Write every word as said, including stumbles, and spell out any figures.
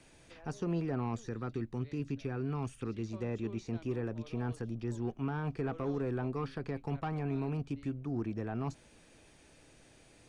Assomigliano, ha osservato il pontefice, al nostro desiderio di sentire la vicinanza di Gesù, ma anche la paura e l'angoscia che accompagnano i momenti più duri della nostra